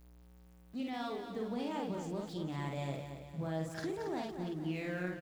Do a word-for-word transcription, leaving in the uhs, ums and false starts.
You know, the way I was looking at it was kind of like when you're